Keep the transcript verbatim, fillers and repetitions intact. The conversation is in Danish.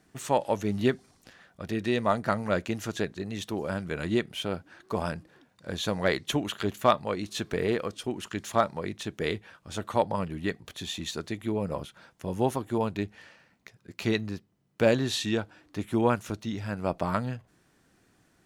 for at vende hjem. Og det er det, mange gange, når jeg genfortalt den historie, han vender hjem, så går han øh, som regel to skridt frem og et tilbage, og to skridt frem og et tilbage, og så kommer han jo hjem til sidst, og det gjorde han også. For hvorfor gjorde han det? Kenneth Balle siger, det gjorde han, fordi han var bange